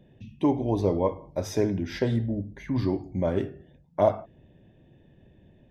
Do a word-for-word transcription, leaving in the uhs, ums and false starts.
Kitogorozawa à celle de Seibu Kyūjō-mae à